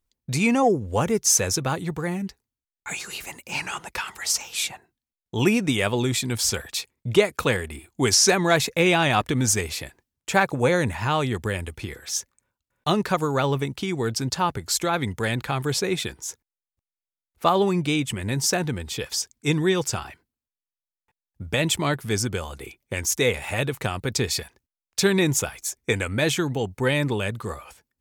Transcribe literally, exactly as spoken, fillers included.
Do you know what it says about your brand? Are you even in on the conversation? Lead the evolution of search. Get clarity with SEMrush A I optimization. Track where and how your brand appears. Uncover relevant keywords and topics driving brand conversations. Follow engagement and sentiment shifts in real time. Benchmark visibility and stay ahead of competition. Turn insights into measurable brand-led growth.